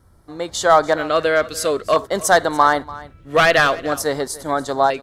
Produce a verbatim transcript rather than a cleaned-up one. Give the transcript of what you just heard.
Make sure I'll get another episode of Inside the Mind right out once it hits two hundred likes.